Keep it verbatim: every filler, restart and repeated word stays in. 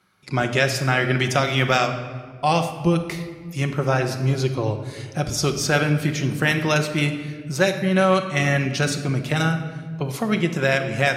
My guest and I are going to be talking about Off Book, the improvised musical, episode seven, featuring Fran Gillespie, Zach Reno, and Jessica McKenna. But before we get to that, we have